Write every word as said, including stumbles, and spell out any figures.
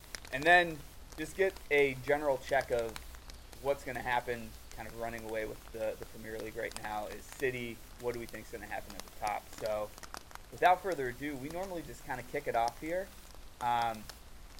And then just get a general check of what's going to happen, kind of running away with the, the Premier League right now is City. What do we think is going to happen at the top? So without further ado, we normally just kind of kick it off here. Um,